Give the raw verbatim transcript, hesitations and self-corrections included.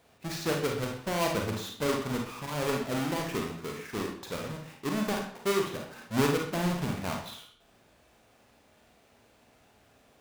He said that her father had spoken of hiring a lodging for a short term in that quarter near the banking house.